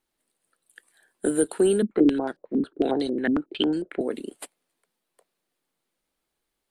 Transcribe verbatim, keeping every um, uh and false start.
The Queen of Denmark was born in nineteen forty.